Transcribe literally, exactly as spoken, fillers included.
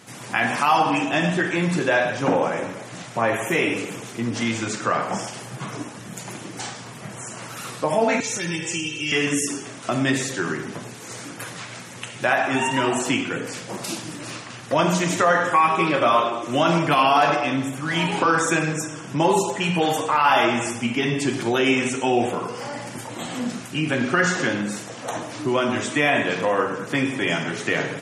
and how we enter into that joy by faith in Jesus Christ. The Holy Trinity is a mystery. That is no secret. Once you start talking about one God in three persons, most people's eyes begin to glaze over. Even Christians who understand it or think they understand it.